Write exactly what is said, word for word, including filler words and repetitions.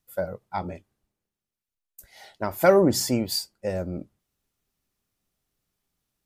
Pharaoh. Amen. Now, Pharaoh receives um,